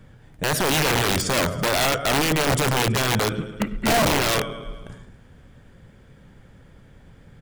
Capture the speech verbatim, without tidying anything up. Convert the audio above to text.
And that's what you gotta know yourself. But I, I maybe I'm jumping the gun, but you know,